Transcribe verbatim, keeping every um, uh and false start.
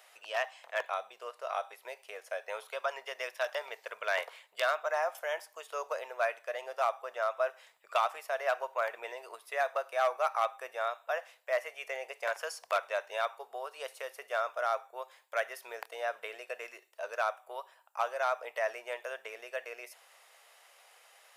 गया है एंड आप भी दोस्तों आप इसमें खेल सकते हैं। उसके बाद नीचे देख सकते हैं मित्र बुलाएं, जहाँ पर है फ्रेंड्स कुछ लोगों को इनवाइट करेंगे तो आपको जहाँ पर काफ़ी सारे आपको पॉइंट मिलेंगे, उससे आपका क्या होगा, आपके जहाँ पर पैसे जीतने के चांसेस बढ़ जाते हैं। आपको बहुत ही अच्छे अच्छे जहाँ पर आपको प्राइजेस मिलते हैं। आप डेली का डेली अगर आपको अगर आप इंटेलिजेंट है तो डेली का डेली